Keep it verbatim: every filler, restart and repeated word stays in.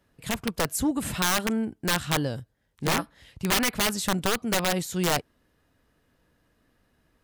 Kraftclub dazu gefahren nach Halle. Ne? Ja. Die waren ja quasi schon dort und da war ich so, ja,